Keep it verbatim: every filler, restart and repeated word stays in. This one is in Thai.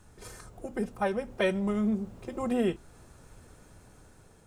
กูปิดไฟไม่เป็นมึงคิดดูดิ